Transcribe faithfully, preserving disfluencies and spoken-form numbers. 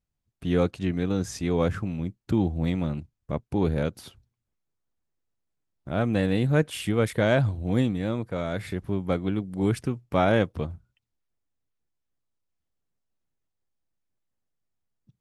Pior que de melancia eu acho muito ruim, mano. Papo reto. Ah, não é nem enjoativo, acho que é ruim mesmo, que eu acho. Tipo, bagulho gosto paia, pô.